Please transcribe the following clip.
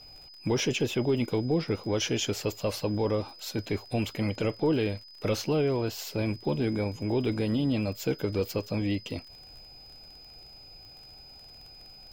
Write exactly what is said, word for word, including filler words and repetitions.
Большая часть угодников Божьих, вошедших в состав собора святых Омской митрополии, прославилась своим подвигом в годы гонений на церковь в двадцатом веке.